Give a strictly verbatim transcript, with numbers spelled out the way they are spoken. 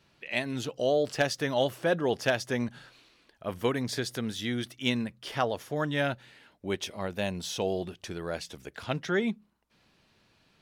ends all testing, all federal testing of voting systems used in California, which are then sold to the rest of the country.